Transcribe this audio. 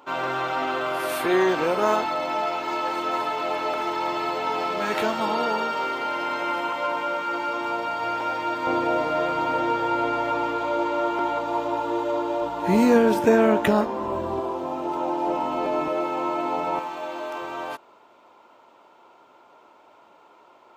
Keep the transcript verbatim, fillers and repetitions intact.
Fill it up, make them whole. Years they're gone.